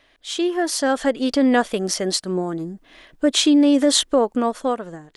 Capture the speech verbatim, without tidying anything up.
She herself had eaten nothing since the morning, but she neither spoke nor thought of that.